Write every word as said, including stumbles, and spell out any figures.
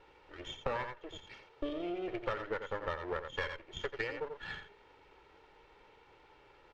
Esportes e visualização da rua sete de setembro.